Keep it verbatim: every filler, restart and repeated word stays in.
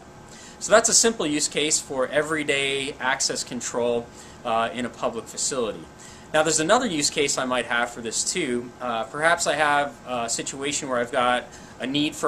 So that's a simple use case for everyday access control uh, in a public facility. Now there's another use case I might have for this too. Uh, perhaps I have a situation where I've got a need for